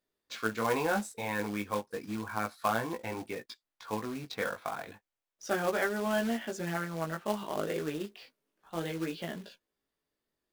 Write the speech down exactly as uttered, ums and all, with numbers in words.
for joining us, and we hope that you have fun and get totally terrified. So I hope everyone has been having a wonderful holiday week, holiday weekend.